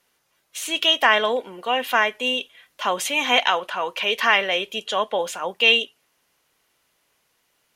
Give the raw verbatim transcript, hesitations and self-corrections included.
司機大佬唔該快啲，頭先喺牛頭企太里跌咗部手機